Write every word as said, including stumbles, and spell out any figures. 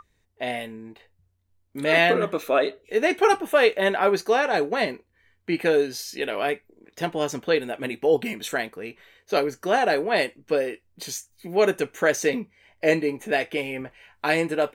and man, they put up a fight. They put up a fight, and I was glad I went because you know I Temple hasn't played in that many bowl games, frankly. So I was glad I went, but just what a depressing ending to that game. I ended up